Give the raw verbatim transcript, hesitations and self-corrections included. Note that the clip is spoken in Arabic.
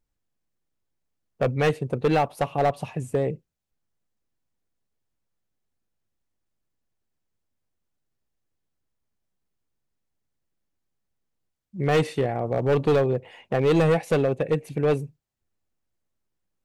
طب ماشي، انت بتقول لي العب صح، العب صح ازاي؟ ماشي يعني برضه لو، يعني ايه اللي هيحصل لو تقلت في الوزن؟